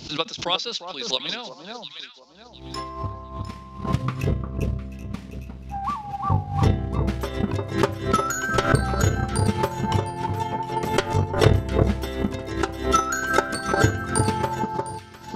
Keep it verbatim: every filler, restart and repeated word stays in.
About this process, please let me know. Let me know. Let me know.